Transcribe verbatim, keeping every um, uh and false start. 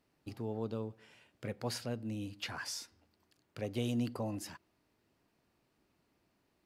dôvodov pre posledný čas, pre dejiny konca.